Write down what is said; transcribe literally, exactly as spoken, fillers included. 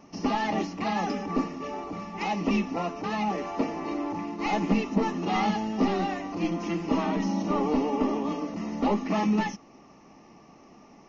God is come, and he brought life, and he put laughter into my soul. Oh, come, let's